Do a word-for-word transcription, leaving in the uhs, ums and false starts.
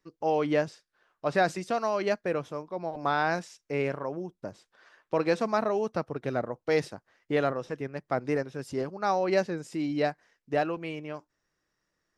ollas. O sea, sí son ollas, pero son como más eh, robustas. ¿Por qué son más robustas? Porque el arroz pesa y el arroz se tiende a expandir. Entonces, si es una olla sencilla de aluminio,